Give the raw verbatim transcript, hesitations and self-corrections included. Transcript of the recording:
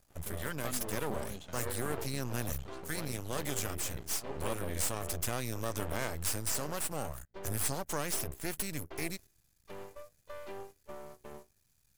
And for your next getaway, like European linen, premium luggage options, buttery soft Italian leather bags, and so much more. And it's all priced at fifty to eighty